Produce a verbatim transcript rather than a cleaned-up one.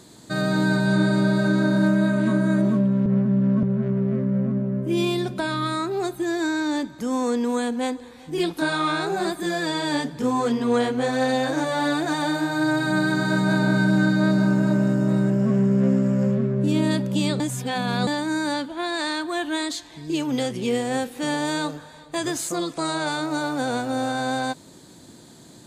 ذي القاعات الدون ومن ذي القاعات الدون ومن يبكي غسها والرش يونذ يفاق هذا السلطان